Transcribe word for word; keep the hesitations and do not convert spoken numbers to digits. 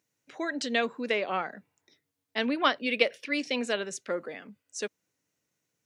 important to know who they are. And we want you to get three things out of this program. So